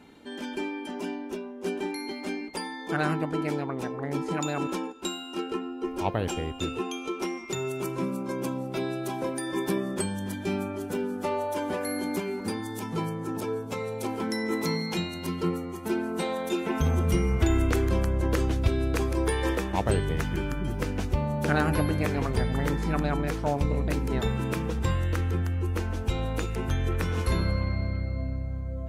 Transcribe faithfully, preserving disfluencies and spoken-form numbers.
宝贝 baby。 宝贝 baby。 宝贝 baby。